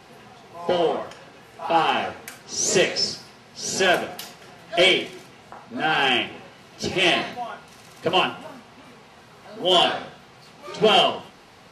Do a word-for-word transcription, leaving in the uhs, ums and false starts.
four, five, six, seven, eight, nine, ten. Come on. one, twelve.